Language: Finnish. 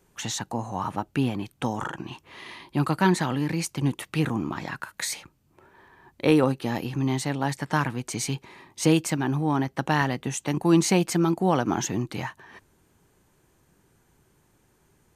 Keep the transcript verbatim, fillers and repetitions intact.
kohoava pieni torni, jonka kansa oli ristinyt pirun majakaksi. Ei oikea ihminen sellaista tarvitsisi, seitsemän huonetta päälletysten kuin seitsemän kuolemansyntiä.